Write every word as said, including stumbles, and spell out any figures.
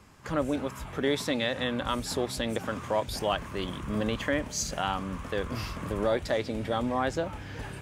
Kind of went with producing it and um, sourcing different props like the mini tramps, um, the, the rotating drum riser.